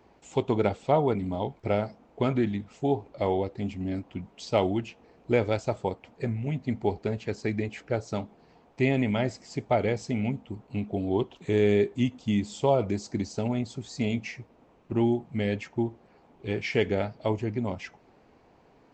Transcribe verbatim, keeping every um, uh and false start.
fotografar o animal para, quando ele for ao atendimento de saúde, levar essa foto. É muito importante essa identificação. Tem animais que se parecem muito um com o outro é, e que só a descrição é insuficiente para o médico é, chegar ao diagnóstico.